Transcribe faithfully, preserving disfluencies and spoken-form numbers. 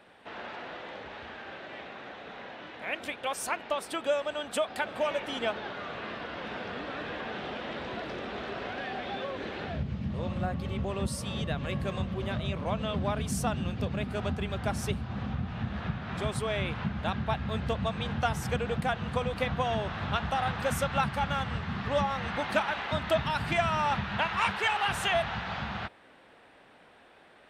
Hendrik Dos Santos juga menunjukkan kualitinya. Belum lagi dibolosi dan mereka mempunyai Ronald warisan untuk mereka berterima kasih. Josue dapat untuk memintas kedudukan Kolo Kepo. Hantaran ke sebelah kanan. Ruang bukaan untuk Akhia. Dan Akhia wasit.